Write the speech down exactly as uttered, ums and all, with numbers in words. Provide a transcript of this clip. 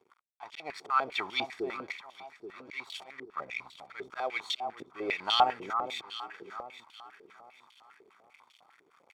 I think it's time to rethink these fingerprints, because that would seem to be a non-intrusive